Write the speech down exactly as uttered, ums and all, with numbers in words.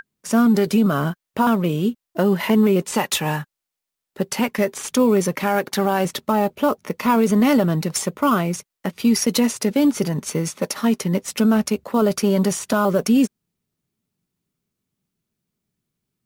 Alexander Dumas, Paris, O. Henry et cetera. Patekat's stories are characterized by a plot that carries an element of surprise, a few suggestive incidences that heighten its dramatic quality and a style that eases